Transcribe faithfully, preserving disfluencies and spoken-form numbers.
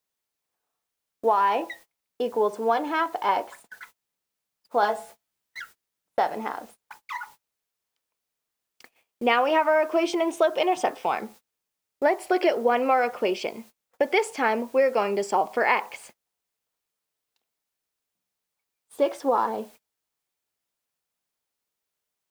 y equals one half x plus seven halves. Now we have our equation in slope-intercept form. Let's look at one more equation, but this time we're going to solve for x. six y